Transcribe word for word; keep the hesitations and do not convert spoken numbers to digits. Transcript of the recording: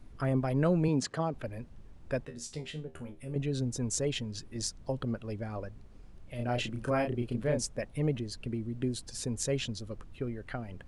I am by no means confident that the distinction between images and sensations is ultimately valid, and I should be glad to be convinced that images can be reduced to sensations of a peculiar kind.